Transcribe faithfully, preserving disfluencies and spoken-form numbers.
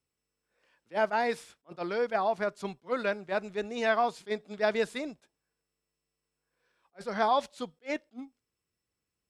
Wer weiß, wenn der Löwe aufhört zum Brüllen, werden wir nie herausfinden, wer wir sind. Also hör auf zu beten,